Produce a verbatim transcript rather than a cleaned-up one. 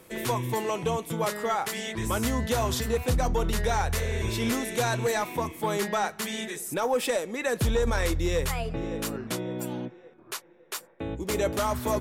Fuck from London to Accra. My new girl, she dey finger bodyguard. She lose guard where I fuck for him back. Now we share, me then to lay my idea. We be the proud fuck.